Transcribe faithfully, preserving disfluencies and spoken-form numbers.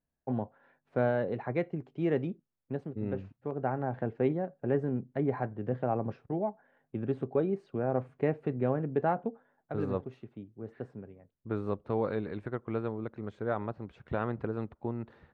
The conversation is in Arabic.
هما فالحاجات الكتيرة دي الناس ما بتبقاش امم. واخدة عنها خلفية، فلازم أي حد داخل على مشروع يدرسه كويس ويعرف كافة جوانب بتاعته قبل ما بالظبط. يخش فيه ويستثمر يعني. بالظبط، هو ال- الفكره كلها زي ما بقول لك، المشاريع عامه بشكل عام انت لازم تكون